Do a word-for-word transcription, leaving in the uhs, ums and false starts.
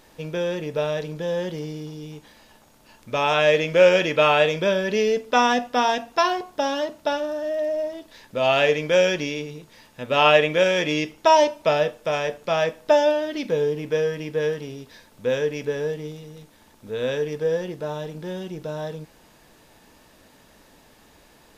birdie, biting birdie, biting birdie, biting birdie, bite, bite, bite, bite, bite, biting birdie, biting birdie, bite, bite, bite, bite, birdie, birdie, birdie, birdie, birdie, birdie, birdie, birdie, biting birdie, biting.